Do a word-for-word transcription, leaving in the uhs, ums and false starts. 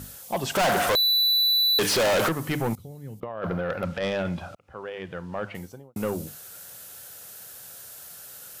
I'll describe it for you. It's a group of people in colonial garb, and they're in a band, a parade, they're marching. Does anyone know